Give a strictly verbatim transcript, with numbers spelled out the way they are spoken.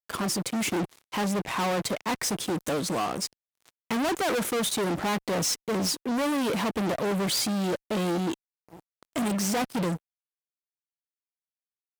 Constitution has the power to execute those laws. And what that refers to in practice is really helping to oversee a an executive